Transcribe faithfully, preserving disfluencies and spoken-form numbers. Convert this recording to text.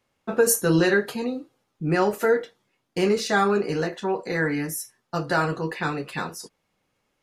encompass the Letterkenny, Milford, Inishowen electoral areas of Donegal County Council.